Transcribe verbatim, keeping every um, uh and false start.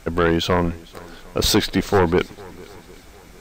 Libraries on a sixty-four bit